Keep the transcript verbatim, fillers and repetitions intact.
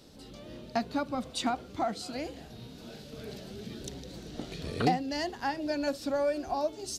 a cup of chopped parsley. Okay. And then I'm going to throw in all these